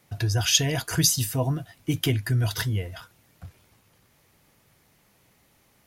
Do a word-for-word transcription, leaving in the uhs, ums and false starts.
Deux archères cruciformes et quelques meurtrières.